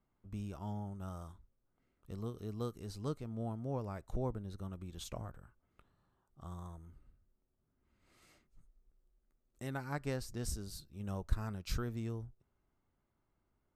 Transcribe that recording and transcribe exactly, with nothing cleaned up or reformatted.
be on. Uh, it look it look it's looking more and more like Corbin is going to be the starter. Um, and I guess this is, you know, kind of trivial.